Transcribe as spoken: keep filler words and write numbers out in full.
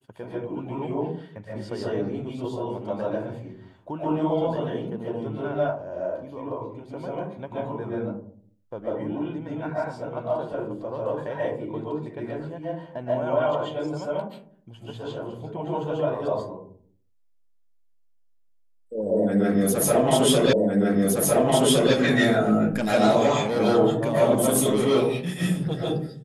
فكان كل يوم كان في صيادين بيوصلوا المطالع فيه، كل يوم طالعين كان ياخدوا لنا كيلو او اتنين سمك ناكل كلنا. فبيقول دي من احسن من اكتر الفترات في حياتي اللي كنت اللي كانت فيها انواع واشكال السمك مش شفتهاش، ممكن ما شفتهاش بعد كده اصلا. يعني سلام الشباب يعني سلام الشباب يعني كان على روح كان على مسلسل